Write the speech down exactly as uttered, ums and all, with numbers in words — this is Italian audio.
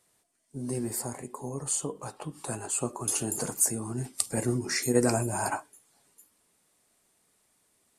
Deve far ricorso a tutta la sua concentrazione per non uscire dalla gara.